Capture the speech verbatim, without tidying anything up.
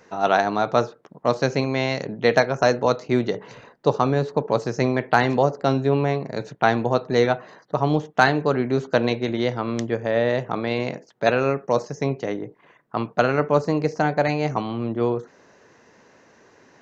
आ रहा है, हमारे पास प्रोसेसिंग में डेटा का साइज़ बहुत ह्यूज है, तो हमें उसको प्रोसेसिंग में टाइम बहुत कंज्यूमिंग टाइम बहुत लेगा। तो हम उस टाइम को रिड्यूस करने के लिए हम जो है हमें पैरेलल प्रोसेसिंग चाहिए। हम पैरेलल प्रोसेसिंग किस तरह करेंगे, हम जो